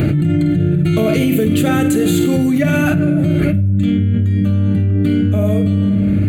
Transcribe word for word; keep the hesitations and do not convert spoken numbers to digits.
or even try to school ya. Oh.